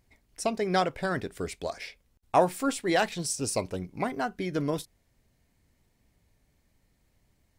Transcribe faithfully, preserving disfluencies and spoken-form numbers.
something not apparent at first blush. Our first reactions to something might not be the most